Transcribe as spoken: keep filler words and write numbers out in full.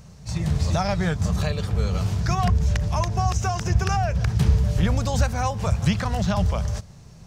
Daar heb je het. Wat geilig gebeuren. Kom op, oude bal, stel ons niet teleur. Jullie moeten ons even helpen. Wie kan ons helpen?